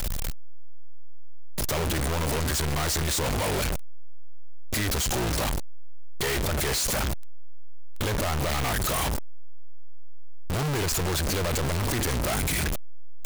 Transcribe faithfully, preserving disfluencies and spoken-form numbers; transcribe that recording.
Talutin huonovointisen naiseni sohvalle. Kiitos kulta. Eipä kestä. Lepään vähän aikaa. Mun mielestä voisit levätä vähän pitempäänkin.